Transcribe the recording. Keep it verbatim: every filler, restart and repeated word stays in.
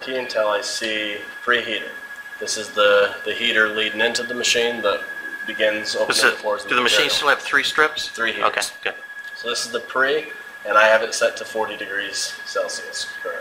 until I see preheated. This is the, the heater leading into the machine that begins opening it, the floors. Do the machines still have three strips? Three heaters. Okay, good. So this is the pre, and I have it set to forty degrees Celsius. Correct.